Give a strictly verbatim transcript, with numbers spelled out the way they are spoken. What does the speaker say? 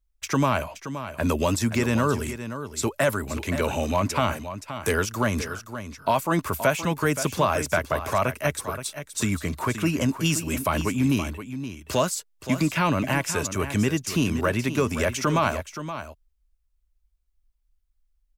extra mile, extra mile, and the ones who get in early, get in early, so everyone so can everyone go home on time. Home on time. There's Grainger, There's Grainger, offering professional-grade supplies backed by product experts, so you can quickly and easily find what you need. Plus, you can count on access to a committed team ready to go the extra mile.